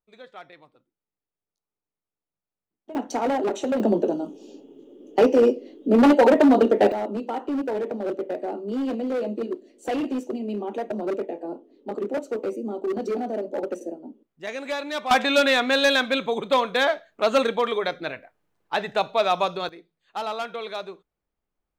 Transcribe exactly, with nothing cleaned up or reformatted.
Start అయిపోతుంది. చాలా లక్షల్లో ఇన్కమ్ ఉంటుందన్న. అయితే మిమ్మల్ని పొగడటం మొదలు పెట్టాక, మీ పార్టీని పొగడటం మొదలు పెట్టాక, మీ ఎమ్మెల్యే ఎంపీలు సైడ్ తీసుకుని మేము మాట్లాడటం మొదలు పెట్టాక మాకు రిపోర్ట్స్ కొట్టేసి మాకు ఉన్న జీవనాధారాన్ని పోగొట్టేస్తారన్న. జగన్ గారిని పార్టీలోని ఎమ్మెల్యేలు ఎంపీలు పొగుడుతూ ఉంటే ప్రజలు రిపోర్ట్లు కొట్టేస్తున్నారట. అది తప్పదు, అబద్ధం. అది వాళ్ళు అలాంటి వాళ్ళు కాదు.